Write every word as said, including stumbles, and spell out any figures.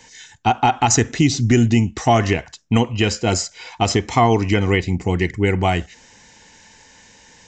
uh, as a peace-building project, not just as, as a power-generating project whereby